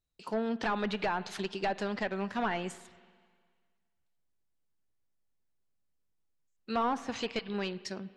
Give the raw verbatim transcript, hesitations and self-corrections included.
com um trauma de gato. Falei que gato eu não quero nunca mais. Nossa, fica muito.